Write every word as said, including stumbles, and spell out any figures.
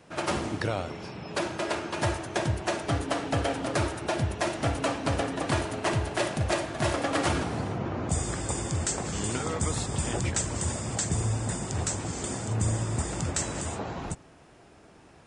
Grad. Nervous tension.